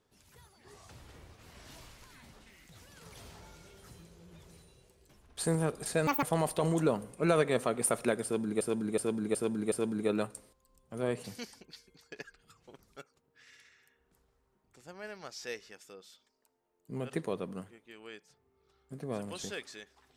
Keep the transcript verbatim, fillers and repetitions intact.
Σε ένα φάμα αυτό μουλό. Όλα δεν έφαγα και στα φυλάκια, στα μπλικά, στα μπλικά, στα μπλικά, στα μπλικά, στα μπλικά, λέω. Εδώ έχει. Το θέμα είναι μας έχει αυτός. Μα τίποτα, μπρο. Με τίποτα μας έχει.